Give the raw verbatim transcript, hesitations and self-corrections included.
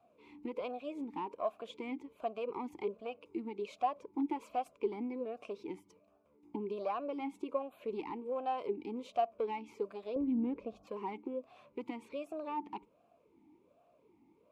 wird ein Riesenrad aufgestellt, von dem aus ein Blick über die Stadt und das Festgelände möglich ist. Um die Lärmbelästigung für die Anwohner im Innenstadtbereich so gering wie möglich zu halten, wird das Riesenrad ab